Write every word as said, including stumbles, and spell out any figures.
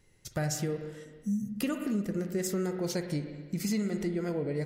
espacio. Creo que el internet es una cosa que difícilmente yo me volvería